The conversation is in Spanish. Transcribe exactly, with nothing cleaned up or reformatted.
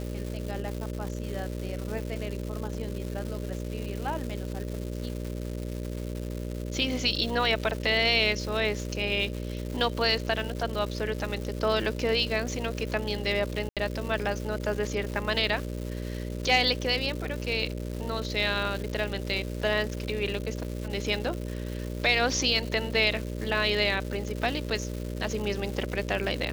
él tenga la capacidad de retener información mientras logra escribirla, al menos al principio. Sí, sí, sí, y no, y aparte de eso es que no puede estar anotando absolutamente todo lo que digan, sino que también debe aprender a tomar las notas de cierta manera, que a él le quede bien, pero que no sea literalmente transcribir lo que están diciendo, pero sí entender la idea principal y pues asimismo interpretar la idea.